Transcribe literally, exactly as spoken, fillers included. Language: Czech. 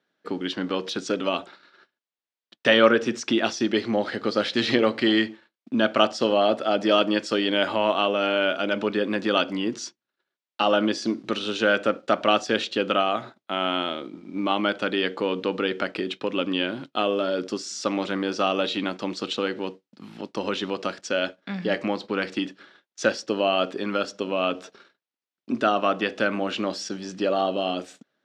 jako když mi bylo třicet dva. Teoreticky asi bych mohl jako za čtyři roky nepracovat a dělat něco jiného, ale nebo dě, nedělat nic. Ale myslím, protože ta, ta práce je štědrá, a máme tady jako dobrý package podle mě, ale to samozřejmě záleží na tom, co člověk od, od toho života chce, mm-hmm. jak moc bude chtít cestovat, investovat, dávat dětem možnost se vzdělávat.